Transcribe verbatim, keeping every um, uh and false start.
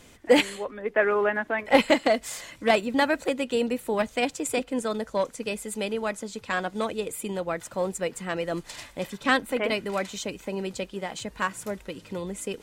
and what mood they're all in, I think. Right, you've never played the game before. thirty seconds on the clock to guess as many words as you can. I've not yet seen the words. Colin's about to hammy them. And if you can't figure okay. out the word, you shout thingamajiggy. That's your password, but you can only say it